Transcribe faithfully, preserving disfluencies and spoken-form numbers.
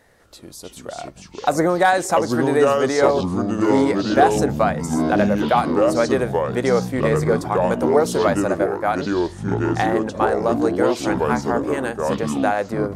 to subscribe. How's it going, guys? Topics for today's video, the best advice that I've ever gotten. So I did a video a few days ago talking about the worst advice that I've ever gotten, and my lovely girlfriend, Hi Carp Hannah, suggested that I do